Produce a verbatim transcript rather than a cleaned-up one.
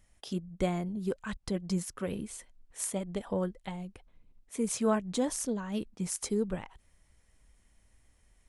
"Kid Dan, you utter disgrace," said the old hag, "since you are just like these two brats."